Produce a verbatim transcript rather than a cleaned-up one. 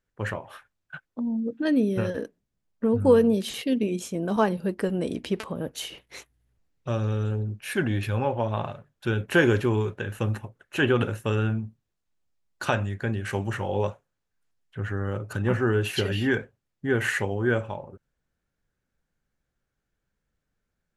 不少。哦，那你嗯如果嗯。你去旅行的话，你会跟哪一批朋友去？嗯，去旅行的话，这这个就得分朋，这就得分，看你跟你熟不熟了。就是肯定哦，是确实。选越越熟越好的。